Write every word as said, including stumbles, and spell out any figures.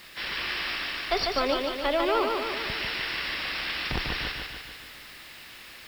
That's funny. I don't know.